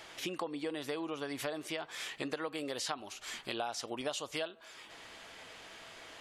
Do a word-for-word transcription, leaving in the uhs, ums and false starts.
cinco millones de euros de diferencia entre lo que ingresamos en la Seguridad Social